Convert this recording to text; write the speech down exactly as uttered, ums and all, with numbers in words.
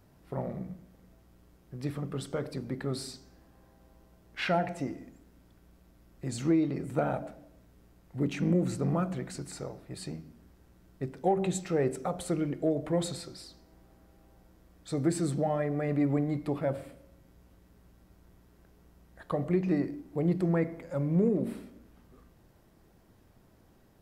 from a different perspective, because Shakti is really that which moves the matrix itself, you see? It orchestrates absolutely all processes. So this is why maybe we need to have a completely, we need to make a move